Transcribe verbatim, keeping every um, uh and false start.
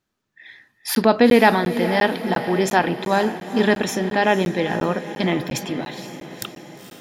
Su papel era mantener la pureza ritual y representar al emperador en el festival.